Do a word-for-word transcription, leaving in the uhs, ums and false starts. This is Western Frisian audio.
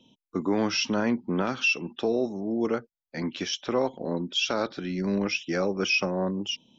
Begûn sneintenachts om tolve oere en giest troch oant saterdeitejûns healwei sânen.